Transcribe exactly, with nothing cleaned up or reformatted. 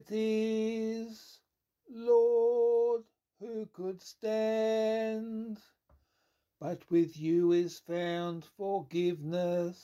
It is, Lord, who could stand, but with you is found forgiveness.